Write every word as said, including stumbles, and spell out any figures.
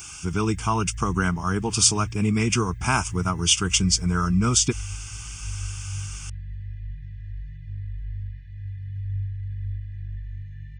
Valley College program are able to select any major or path without restrictions, and there are no sti-